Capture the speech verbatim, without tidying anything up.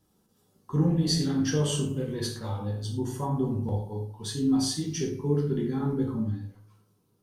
Cruni si lanciò su per le scale, sbuffando un poco, così massiccio e corto di gambe com'era.